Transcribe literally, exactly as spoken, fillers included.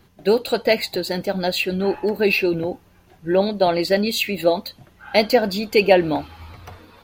D'autres textes internationaux ou régionaux l'ont, dans les années suivantes, interdite également.